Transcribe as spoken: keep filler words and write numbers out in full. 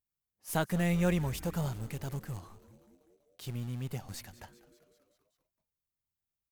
昨年よりも一皮むけた僕を君に見てほしかった。